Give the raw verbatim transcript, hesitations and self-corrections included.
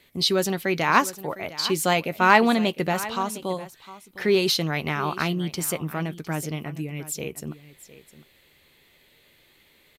And she wasn't afraid to ask for it. She's like, if I want to make the best possible creation right now, I need to sit in front of the President of the United States. And